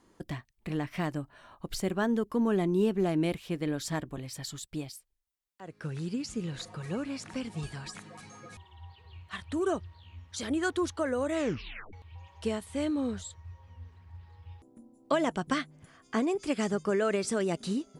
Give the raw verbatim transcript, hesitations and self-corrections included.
relajado, observando cómo la niebla emerge de los árboles a sus pies. Arcoíris y los colores perdidos. ¡Arturo! ¡Se han ido tus colores! ¿Qué hacemos? Hola, papá. ¿Han entregado colores hoy aquí?